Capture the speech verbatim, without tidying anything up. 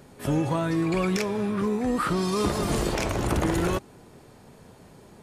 腐化于我又如何？